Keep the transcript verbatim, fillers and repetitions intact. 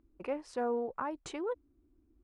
So I too